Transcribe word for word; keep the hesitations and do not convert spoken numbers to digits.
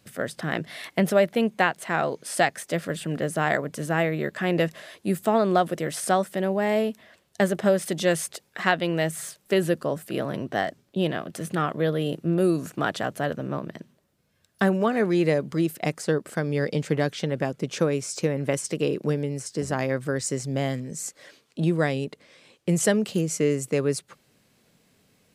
first time. And so I think that's how sex differs from desire. With desire, you're kind of, you fall in love with yourself in a way, as opposed to just having this physical feeling that, you know, does not really move much outside of the moment. I want to read a brief excerpt from your introduction about the choice to investigate women's desire versus men's. You write, in some cases, there was